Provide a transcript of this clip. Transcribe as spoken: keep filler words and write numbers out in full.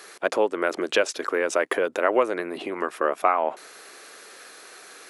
I told him as majestically as I could that I wasn't in the humor for a foul.